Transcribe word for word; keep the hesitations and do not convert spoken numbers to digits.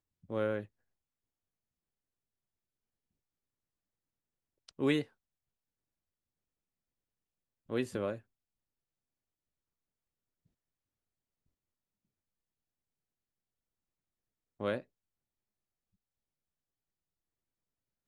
Ouais, ouais. Oui, oui, c'est vrai. Ouais.